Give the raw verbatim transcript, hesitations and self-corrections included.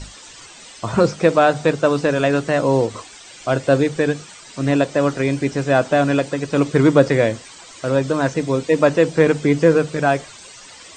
और उसके बाद फिर तब उसे रियलाइज होता है ओ, और तभी फिर उन्हें लगता है वो ट्रेन पीछे से आता है, उन्हें लगता है कि चलो फिर भी बच गए, और वो एकदम ऐसे ही बोलते ही बचे, फिर पीछे से फिर आ